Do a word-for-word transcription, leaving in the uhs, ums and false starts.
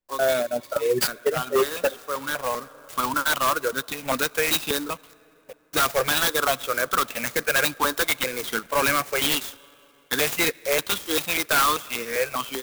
Okay. Tal, tal vez fue un error, fue un error, yo te estoy, no te estoy diciendo la forma en la que reaccioné, pero tienes que tener en cuenta que quien inició el problema fue Jason. Es decir, esto se hubiese evitado si él no se